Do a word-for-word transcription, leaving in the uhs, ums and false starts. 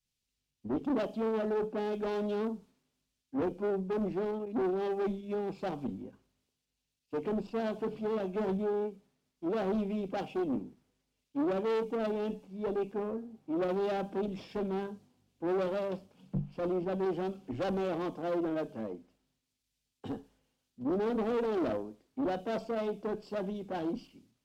Motivation à le pain gagnant, le pauvre Benjean, ils l'ont envoyé en servir. C'est comme ça que Pierre Guerrier, il arrivait par chez nous. Il avait été un petit à l'école, il avait appris le chemin, pour le reste, ça ne les avait jamais rentré dans la tête. D'un endroit dans l'autre, il a passé toute sa vie par ici.